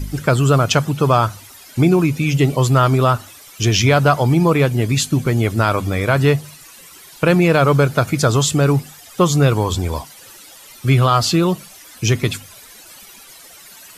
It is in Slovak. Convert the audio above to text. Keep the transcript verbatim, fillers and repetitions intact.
Prezidentka Zuzana Čaputová minulý týždeň oznámila, že žiada o mimoriadne vystúpenie v Národnej rade. Premiéra Roberta Fica zo Smeru to znervóznilo. Vyhlásil, že keď